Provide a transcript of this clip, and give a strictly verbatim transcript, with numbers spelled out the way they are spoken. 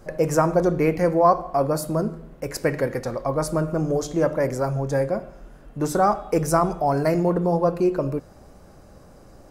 Exam का जो date है वो आप अगस्त मंथ एक्सपेक्ट करके चलो, अगस्त मंथ में मोस्टली आपका एग्ज़ाम हो जाएगा। दूसरा, एग्ज़ाम ऑनलाइन मोड में होगा कि कंप्यूटर